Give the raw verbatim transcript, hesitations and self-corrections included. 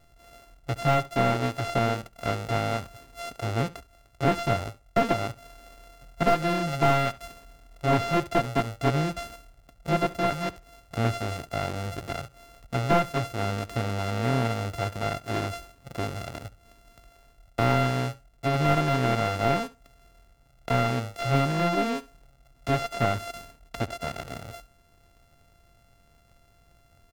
The top thirty percent of the elite also better. That means that we hit the beginning of the planet. This is uh, years ago. And that's just one of the things I really want to talk about is the weather. Uh, there's not a million of uh, generally, this test is better.